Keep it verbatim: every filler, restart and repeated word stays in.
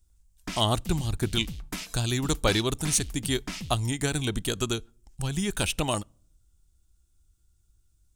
Art മാർക്കറ്റിൽ കലയുടെ പരിവർത്തന ശക്തിക്ക് അംഗീകാരം ലഭിക്കാത്തത് വലിയ കഷ്ടമാണ്.